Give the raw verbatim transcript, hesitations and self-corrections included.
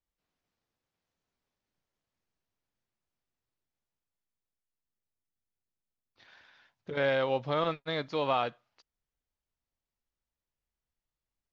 对，我朋友那个做法